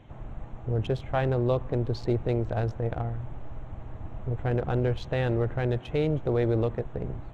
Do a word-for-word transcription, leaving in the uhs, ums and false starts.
We're just trying to look and to see things as they are. We're trying to understand, we're trying to change the way we look at things.